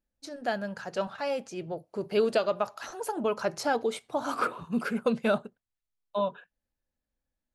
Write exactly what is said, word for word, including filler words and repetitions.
준다는 가정 하에지 뭐 그 배우자가 막 항상 뭘 같이 하고 싶어 하고 그러면 어